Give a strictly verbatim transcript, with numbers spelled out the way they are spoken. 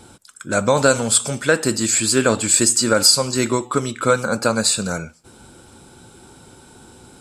La bande-annonce complète est diffusée lors du festival San Diego Comic-Con International.